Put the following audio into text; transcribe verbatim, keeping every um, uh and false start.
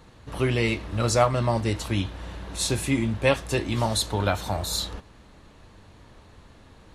Brûlés, nos armements détruits, ce fut une perte immense pour la France.